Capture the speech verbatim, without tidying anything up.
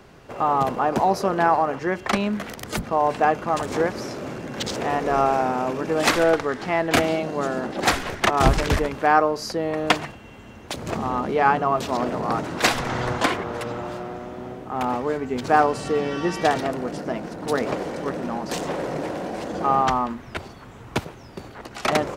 Um, I'm also now on a drift team called Bad Karma Drifts, and uh, we're doing good. We're tandeming. We're uh, going to be doing battles soon. Uh, yeah, I know I'm falling a lot. Uh, we're going to be doing battles soon. This, that, and every which thing. It's great. It's working awesome. Um, and